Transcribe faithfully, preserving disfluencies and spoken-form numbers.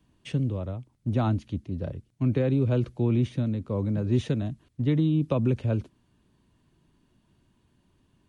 ਦੁਆਰਾ ਜਾਂਚ ਕੀਤੀ ਜਾਏਗੀ। ਓਨਟਾਰੀਓ ਹੈਲਥ ਕੋਲੀਸ਼ਨ ਇੱਕ ਆਰਗੇਨਾਈਜੇਸ਼ਨ ਹੈ ਜਿਹੜੀ ਪਬਲਿਕ ਹੈਲਥ